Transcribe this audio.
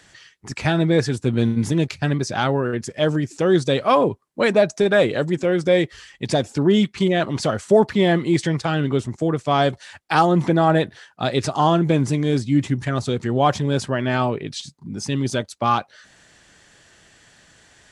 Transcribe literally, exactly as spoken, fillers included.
It's cannabis. It's the Benzinga Cannabis Hour. It's every Thursday. Oh, wait, that's today. Every Thursday. It's at three p.m. I'm sorry, four p.m. Eastern time. It goes from four to five. Alan's been on it. Uh, it's on Benzinga's YouTube channel. So if you're watching this right now, it's the same exact spot.